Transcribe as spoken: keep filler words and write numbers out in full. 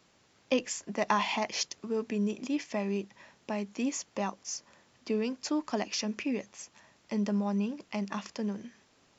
eggs that are hatched will be neatly ferried by these belts during two collection periods in the morning and afternoon